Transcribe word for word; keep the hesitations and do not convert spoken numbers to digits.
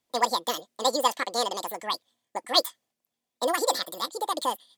and what he had done, and they used that as propaganda to make us look great. Look great. And you know what? He didn't have to do that. He did that because